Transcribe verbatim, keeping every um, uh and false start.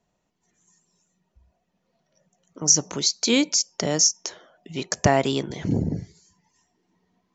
запустить тест викторины